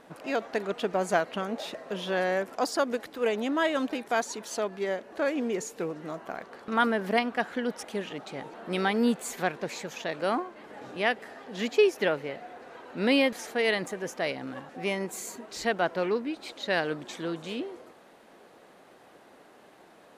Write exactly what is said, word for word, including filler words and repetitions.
I od tego trzeba zacząć, że osoby, które nie mają tej pasji w sobie, to im jest trudno, tak. Mamy w rękach ludzkie życie. Nie ma nic wartościowszego jak życie i zdrowie. My je w swoje ręce dostajemy, więc trzeba to lubić, trzeba lubić ludzi.